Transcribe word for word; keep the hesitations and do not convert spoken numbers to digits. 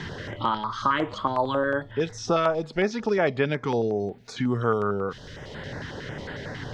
uh, high collar. It's uh, it's basically identical to her